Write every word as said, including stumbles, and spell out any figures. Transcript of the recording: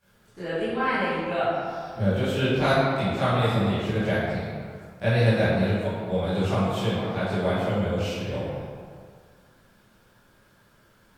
是的，另外的一个，呃，就是它顶上那层也是个展厅，但那层展厅是我我们就上不去嘛，它就完全没有使用。